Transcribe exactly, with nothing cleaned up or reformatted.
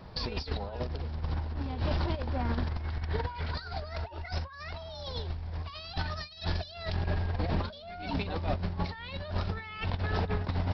See the swirl of it? Yeah, just put it down. Oh, look, it's so funny! Hey, I want to see it! Yeah, peanut butter.